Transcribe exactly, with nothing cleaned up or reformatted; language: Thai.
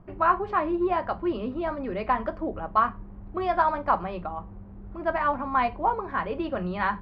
ว่าผู้ชายที่เหี้ยกับผู้หญิงที่เหี้ยมันอยู่ด้วยกันก็ถูกแล้วปะมึงจะเอามันกลับมาอีกเหรอมึงจะไปเอาทำไมกูว่ามึงหาได้ดีกว่านี้นะ